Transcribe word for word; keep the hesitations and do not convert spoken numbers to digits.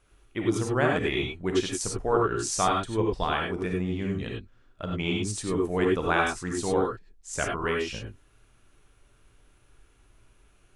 It was a remedy which its supporters sought to apply within the Union, a means to avoid the last resort, separation.